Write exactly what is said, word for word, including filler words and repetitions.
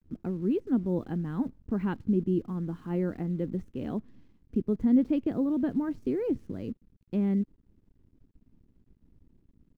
a reasonable amount, perhaps maybe on the higher end of the scale, people tend to take it a little bit more seriously. And